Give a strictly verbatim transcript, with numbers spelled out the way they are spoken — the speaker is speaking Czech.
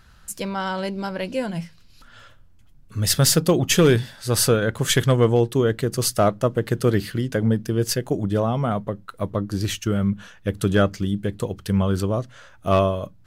s těma lidma v regionech? My jsme se to učili zase jako všechno ve Voltu, jak je to startup, jak je to rychlý, tak my ty věci jako uděláme a pak, a pak zjišťujeme, jak to dělat líp, jak to optimalizovat. Uh,